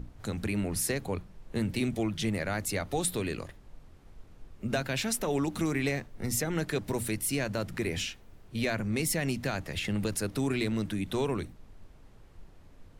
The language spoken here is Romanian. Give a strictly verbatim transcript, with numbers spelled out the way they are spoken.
În primul secol, în timpul generației apostolilor? Dacă așa stau lucrurile, înseamnă că profeția a dat greș, iar mesianitatea și învățăturile Mântuitorului